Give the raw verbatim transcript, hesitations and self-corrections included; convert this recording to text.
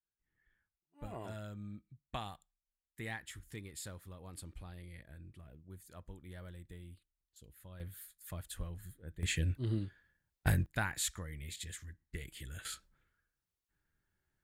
But oh. um, but the actual thing itself, like once I'm playing it, and like with I bought the O L E D sort of five five twelve edition, mm-hmm. and that screen is just ridiculous.